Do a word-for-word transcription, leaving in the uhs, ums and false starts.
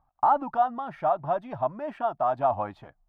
આ દુકાનમાં શાકભાજી હંમેશા તાજા હોય છે.